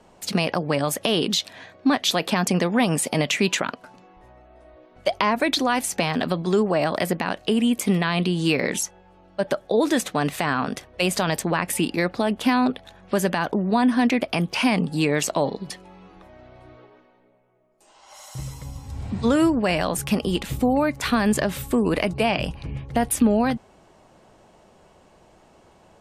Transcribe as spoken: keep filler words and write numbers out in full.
estimate a whale's age, much like counting the rings in a tree trunk. The average lifespan of a blue whale is about eighty to ninety years, but the oldest one found, based on its waxy earplug count, was about one hundred ten years old. Blue whales can eat four tons of food a day. That's more